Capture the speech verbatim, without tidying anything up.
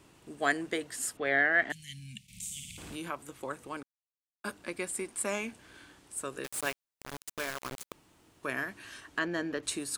one big square, and then you have the fourth one, I guess you'd say. So there's like one square, one square, and then the two squares